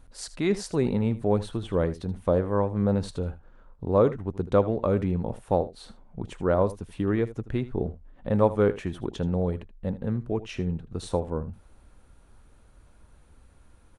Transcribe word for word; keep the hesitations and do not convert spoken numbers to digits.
Scarcely any voice was raised in favour of a minister loaded with the double odium of faults which roused the fury of the people, and of virtues which annoyed and importuned the sovereign.